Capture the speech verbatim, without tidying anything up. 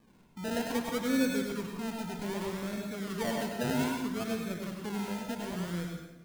Dalla procedura del circuito di collegamento mediante quelli che viene dal trasferimento della moneta.